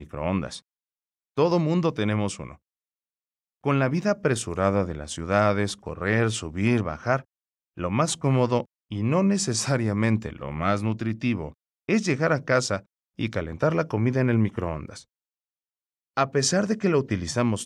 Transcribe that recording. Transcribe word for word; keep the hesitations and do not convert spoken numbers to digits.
microondas. Todo mundo tenemos uno. Con la vida apresurada de las ciudades, correr, subir, bajar, lo más cómodo y no necesariamente lo más nutritivo es llegar a casa y calentar la comida en el microondas. A pesar de que lo utilizamos